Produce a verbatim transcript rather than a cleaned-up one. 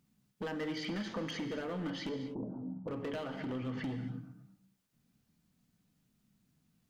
La medicina és considerada una ciència, propera a la filosofia.